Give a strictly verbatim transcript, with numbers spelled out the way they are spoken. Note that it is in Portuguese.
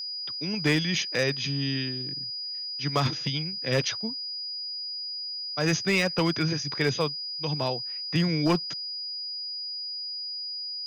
Um deles é de, de marfim ético, mas esse nem é tão interessante assim, porque ele é só normal. Tem um outro